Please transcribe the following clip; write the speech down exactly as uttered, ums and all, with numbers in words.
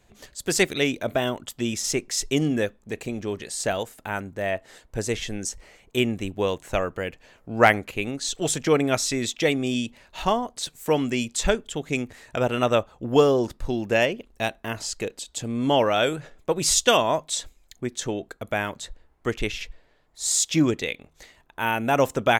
specifically about the six in the, the King George itself and their positions in the World Thoroughbred rankings. Also joining us is Jamie Hart from the Tote, talking about another World Pool Day at Ascot tomorrow. But we start with talk about British stewarding, and that off the back